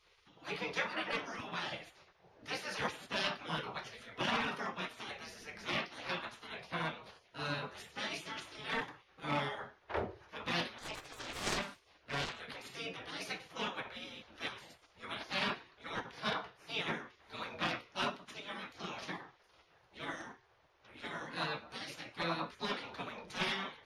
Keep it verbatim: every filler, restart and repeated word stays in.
We can do it a number of ways. This is her stack one, which if you buy it off our website, this is exactly how it's going to come. Uh, the spacers here are about sixty-six. Uh, you can see the basic flow would be this. You would have your pump here going back up to your enclosure. Your, your uh, basic uh, plumbing going down